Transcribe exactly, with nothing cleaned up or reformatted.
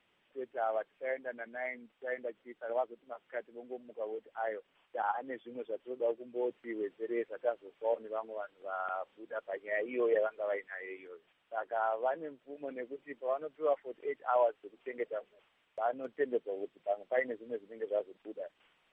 kwetava tisaenda nanai tisaenda chiisa vazotima sikati vongomuka kuti ayo ane zvimwe zvatoda kumboti wedzeresa tazofawo nevamwe vanhu vabuda panyaya iyoyo yavanga vainayo iyoyo. Saka vane mvumo nekuti pavanopiwa forty-eight hours dzekuchengeta munhu vanotendedzwa kuti pamwe paine zvimwe zvinenge zvazobuda